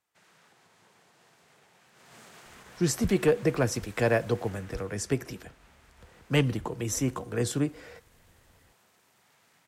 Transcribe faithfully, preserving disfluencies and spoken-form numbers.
justifică declasificarea documentelor respective. Membrii Comisiei Congresului